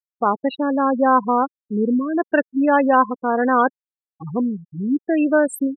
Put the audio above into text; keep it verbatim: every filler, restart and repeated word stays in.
पाकशालायाः निर्माणप्रक्रियायाः कारणात् अहं भीत इव अस्मि।